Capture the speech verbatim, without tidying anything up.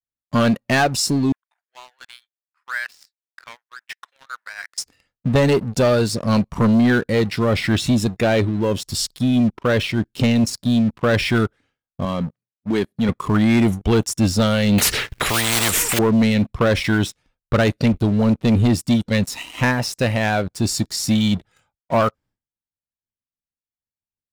on absolute quality press coverage cornerbacks than it does on premier edge rushers. He's a guy who loves to scheme pressure, can scheme pressure um, with, you know, creative blitz designs, creative four-man pressures. But I think the one thing his defense has to have to succeed are